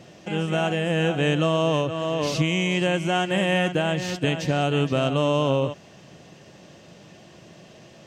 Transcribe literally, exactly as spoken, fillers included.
وره ولا شیر زن دشت کربلا